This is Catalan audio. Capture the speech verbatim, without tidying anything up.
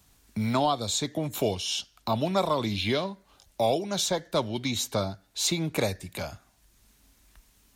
No ha de ser confós amb una religió o una secta budista sincrètica.